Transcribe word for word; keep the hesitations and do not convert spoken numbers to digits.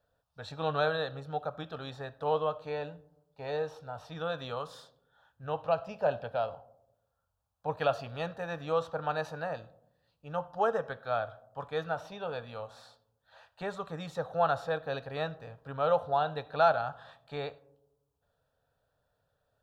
Versículo nueve del mismo capítulo dice, todo aquel que es nacido de Dios no practica el pecado, porque la simiente de Dios permanece en él, y no puede pecar, porque es nacido de Dios. ¿Qué es lo que dice Juan acerca del creyente? Primero, Juan declara que